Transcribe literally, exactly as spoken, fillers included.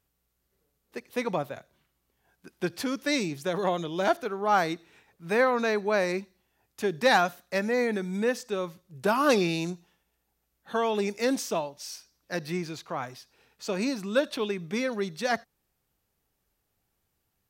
Think, think about that. The, the two thieves that were on the left or the right, they're on their way to death, and they're in the midst of dying, hurling insults at Jesus Christ. So he is literally being rejected.